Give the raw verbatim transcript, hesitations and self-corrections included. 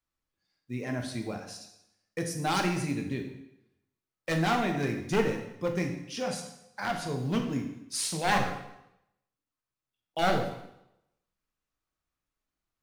the N F C West. It's not easy to do. And not only did they did it, but they just absolutely slaughtered all of them.